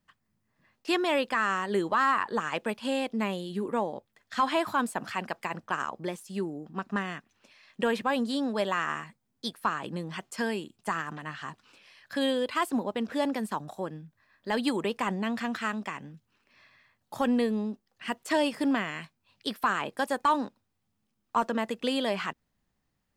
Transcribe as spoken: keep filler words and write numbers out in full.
ที่อเมริกาหรือว่าหลายประเทศในยุโรปเขาให้ความสำคัญกับการกล่าว bless you มากๆโดยเฉพาะอย่างยิ่งเวลาอีกฝ่ายหนึ่งฮัดเชยจามนะคะคือถ้าสมมติว่าเป็นเพื่อนกันสองคนแล้วอยู่ด้วยกันนั่งข้างๆกันคนนึงฮัดเชยขึ้นมาอีกฝ่ายก็จะต้อง automatically เลยหัด